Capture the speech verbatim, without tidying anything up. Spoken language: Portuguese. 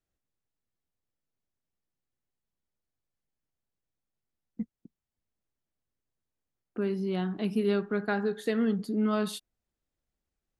Pois, yeah. Aquilo eu, por acaso, eu gostei muito. Nós